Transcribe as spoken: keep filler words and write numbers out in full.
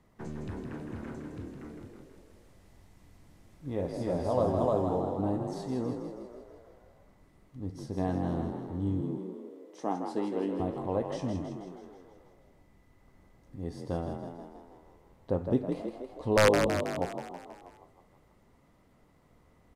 Yes, yes, hello, hello, mensen. Dit is again a new transceiver in my collection. It's the, the big clone of